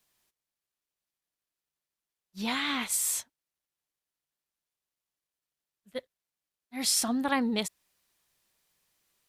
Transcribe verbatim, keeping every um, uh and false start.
Yes. Th there's some that I miss